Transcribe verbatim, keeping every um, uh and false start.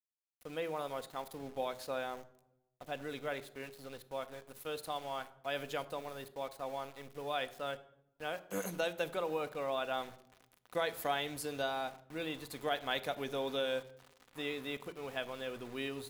for me, one of the most comfortable bikes. I, um, I've had really great experiences on this bike. The first time I, I ever jumped on one of these bikes, I won in Plouay. So, you know, they've, they've got to work all right. Um, great frames and uh, really just a great makeup with all the, the, the equipment we have on there with the wheels,